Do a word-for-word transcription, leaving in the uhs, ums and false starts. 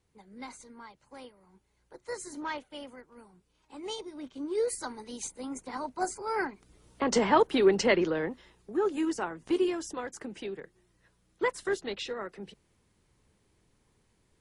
and a mess in my playroom, but this is my favorite room, and maybe we can use some of these things to help us learn. And to help you and Teddy learn, we'll use our Video Smarts computer. Let's first make sure our computer...